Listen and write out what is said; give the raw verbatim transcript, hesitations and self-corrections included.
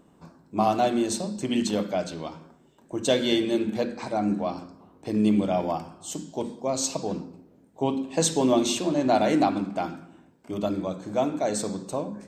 마하나임에서 드빌지역까지와 골짜기에 있는 벳하란과 벳니므라와 숲곳과 사본 곧 헤스본 왕 시온의 나라의 남은 땅 요단과 그 강가에서부터